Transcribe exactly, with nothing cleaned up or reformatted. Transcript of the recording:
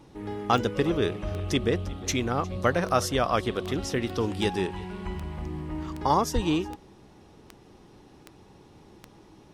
அந்த பிரிவு திபெத், சீனா, வட ஆசியா ஆகியவற்றில் செழித்தோங்கியது. ஆசையை